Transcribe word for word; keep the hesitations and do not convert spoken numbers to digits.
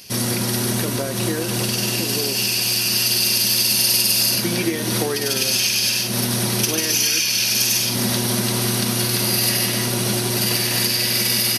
Come back here, a little bead in for your lanyard.